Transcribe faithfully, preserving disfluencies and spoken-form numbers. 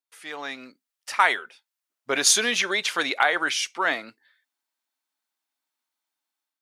feeling tired. But as soon as you reach for the Irish Spring,